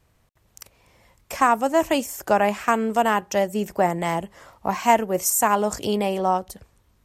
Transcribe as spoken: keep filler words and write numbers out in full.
Cafodd y rheithgor ei hanfon adref ddydd Gwener oherwydd salwch un aelod.